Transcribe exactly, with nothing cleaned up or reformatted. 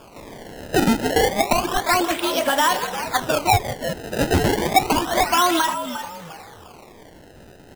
एक हजार